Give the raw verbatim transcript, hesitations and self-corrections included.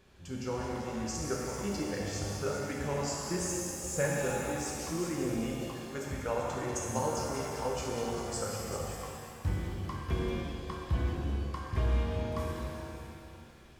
to join the Singapore E T H Center, because this center is truly unique with regard to its multicultural research approach.